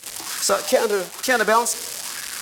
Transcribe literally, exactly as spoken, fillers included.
Så counter, counterbalance.